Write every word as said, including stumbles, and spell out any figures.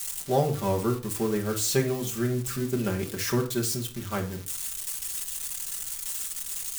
Long, however, before they heard signals ring through the night a short distance behind them.